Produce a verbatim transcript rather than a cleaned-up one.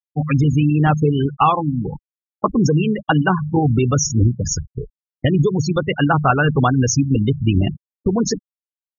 मुअजिज़ीना fill अर्द, और तुम जमीन में अल्लाह को बेबस नहीं कर सकते। यानी जो मुसीबतें अल्लाह ताला ने तुम्हारे नसीब में लिख दी हैं तुम उनसे